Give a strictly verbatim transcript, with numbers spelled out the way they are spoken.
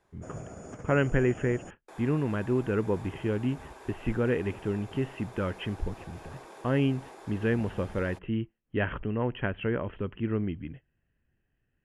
میکنه. کارن پلیفیر بیرون اومده و داره با بیخیالی به سیگار الکترونیکی سیب دارچین پک میزنه. آین میزای مسافرتی، یختونا و چترهای آفتابگیر رو میبینه.